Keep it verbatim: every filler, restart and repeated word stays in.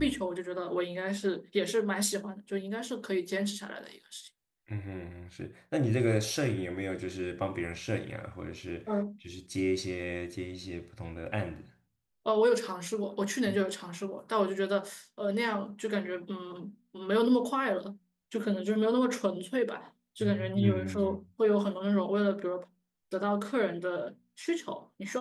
壁球我就觉得我应该是也是蛮喜欢的，就应该是可以坚持下来的一个事情。嗯哼，是。那你这个摄影有没有就是帮别人摄影啊，或者是嗯。就是接一些接一些不同的案子？呃，我有尝试过，我去年就有尝试过，但我就觉得，呃，那样就感觉，嗯，没有那么快乐，就可能就是没有那么纯粹吧，就感觉嗯你有的时候嗯会有很多那种为了，比如得到客人的需求，你需要。